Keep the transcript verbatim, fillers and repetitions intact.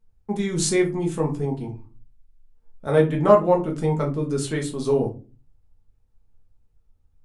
You saved me from thinking, and I did not want to think until this race was over.